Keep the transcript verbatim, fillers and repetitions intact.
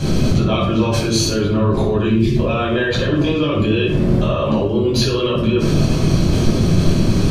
The doctor's office, there's no recording. Uh, nurse, everything's all good. Uh, my wound's healing up good.